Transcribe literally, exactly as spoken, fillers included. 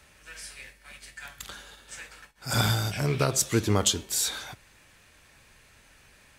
Uh, and that's pretty much it.